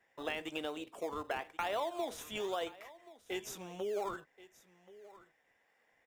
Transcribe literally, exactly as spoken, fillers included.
landing an elite quarterback. I almost feel like it's more